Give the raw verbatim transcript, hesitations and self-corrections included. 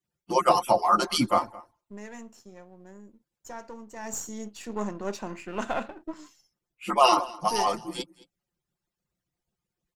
多找好玩的地方。没问题，我们加东加西去过很多城市了。是吧？啊，你